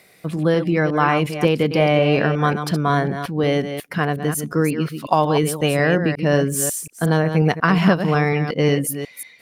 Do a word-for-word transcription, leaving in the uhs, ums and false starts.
live your life day to day or month to month with kind of this grief always there, because another thing that I have learned is